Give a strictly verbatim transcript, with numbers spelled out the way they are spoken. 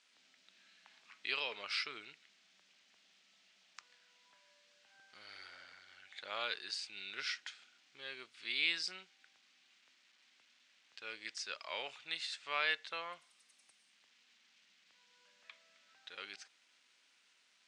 Wäre auch mal schön. Da ist nichts mehr gewesen. Da geht es ja auch nicht weiter. Da geht's.